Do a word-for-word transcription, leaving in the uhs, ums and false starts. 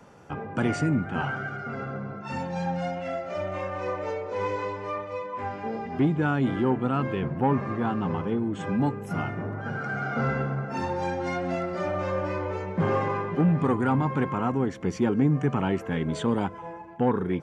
presenta Vida y obra de Wolfgang Amadeus Mozart. Un programa preparado especialmente para esta emisora por Ricardo.